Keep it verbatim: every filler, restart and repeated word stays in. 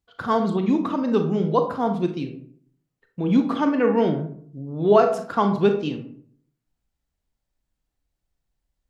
comes when you come in the room? What comes with you? When you come in a room, what comes with you?